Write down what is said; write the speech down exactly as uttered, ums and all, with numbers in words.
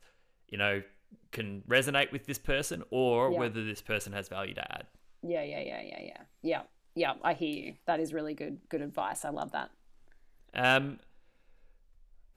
you know, can resonate with this person, or yeah. whether this person has value to add. Yeah, yeah, yeah, yeah, yeah. Yeah, yeah, I hear you. That is really good, good advice. I love that. Um,